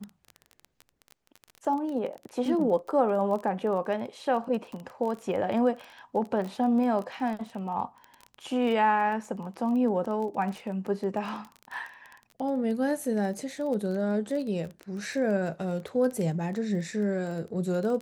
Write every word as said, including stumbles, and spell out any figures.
综艺其实嗯。我个人我感觉我跟社会挺脱节的，因为我本身没有看什么剧啊，什么综艺我都完全不知道。哦，没关系的。其实我觉得这也不是呃脱节吧，这只是我觉得